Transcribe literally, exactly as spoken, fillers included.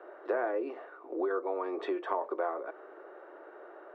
Today, we're going to talk about